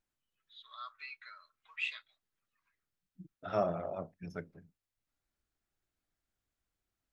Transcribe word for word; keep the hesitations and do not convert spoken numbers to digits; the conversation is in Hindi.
आप एक गुड शेफ। हाँ, आप कह सकते हैं।